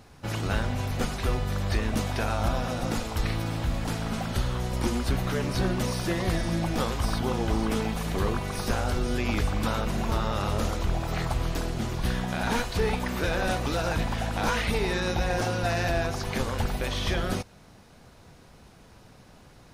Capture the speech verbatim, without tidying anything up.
Land cloaked in dark, pools of crimson sin on swollen throats. I leave my mark. I take their blood, I hear their last confession.